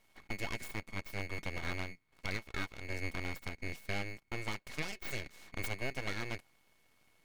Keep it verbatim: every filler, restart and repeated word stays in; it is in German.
Und die Extraportion gute Laune darf auch an diesem Donnerstag nicht fehlen. Unser Kreuzi, unsere gute Laune